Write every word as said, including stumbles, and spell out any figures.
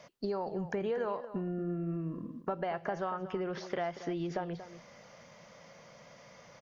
Io un periodo, mh, vabbè, a causa anche dello stress degli esami